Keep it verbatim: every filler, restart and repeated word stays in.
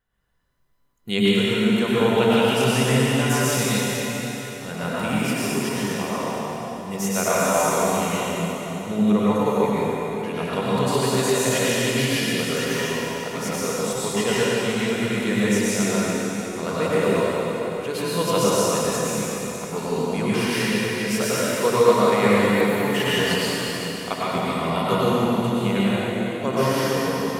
Niektorým ľuďom bol taký zlý na svete, ale na tých skúšťoval, nestaral sa o nich, múdro pochopil, že na tomto svete sa ešte nič nedošlo, aby sa to spočiatok niektorých ľudia nezískali, ale vedel, že sú to zase svedectví a bol využitý, že sa ich korona riadne povýšenosť, aby by mal nadobudnúť nie, ale